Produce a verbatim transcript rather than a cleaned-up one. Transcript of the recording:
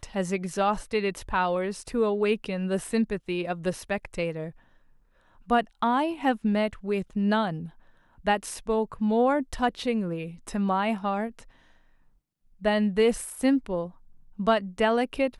has exhausted its powers to awaken the sympathy of the spectator. But I have met with none that spoke more touchingly to my heart than this simple but delicate